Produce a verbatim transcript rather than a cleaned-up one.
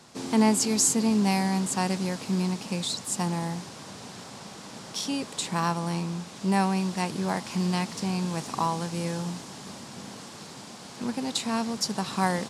And as you're sitting there inside of your communication center, keep traveling, knowing that you are connecting with all of you. And we're going to travel to the heart